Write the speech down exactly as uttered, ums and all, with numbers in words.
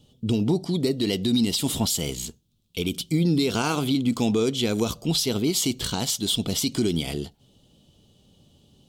dont beaucoup datent de la domination française. Elle est une des rares villes du Cambodge à avoir conservé ses traces de son passé colonial.